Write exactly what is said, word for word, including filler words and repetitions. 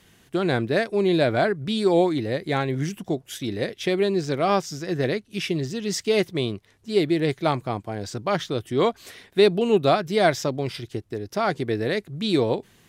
dönemde Unilever B O ile yani vücut kokusu ile çevrenizi rahatsız ederek işinizi riske etmeyin diye bir reklam kampanyası başlatıyor ve bunu da diğer sabun şirketleri takip ederek B O